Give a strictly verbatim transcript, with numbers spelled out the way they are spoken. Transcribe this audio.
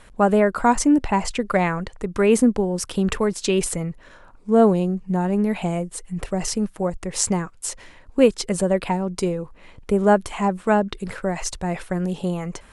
While they were crossing the pasture ground, the brazen bulls came towards Jason, lowing, nodding their heads, and thrusting forth their snouts, which, as other cattle do, they loved to have rubbed and caressed by a friendly hand.